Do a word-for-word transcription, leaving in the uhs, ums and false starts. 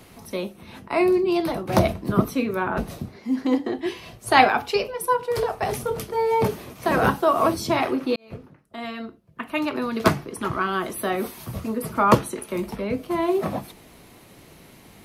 See, only a little bit, not too bad. So I've treated myself to a little bit of something, so I thought I would share it with you. um I can get my money back if it's not right, so fingers crossed it's going to be okay.